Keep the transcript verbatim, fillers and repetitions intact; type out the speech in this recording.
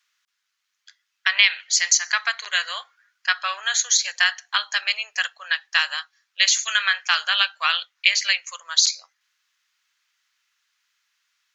Anem, sense cap aturador, cap a una societat altament interconnectada, l'eix fonamental de la qual és la informació.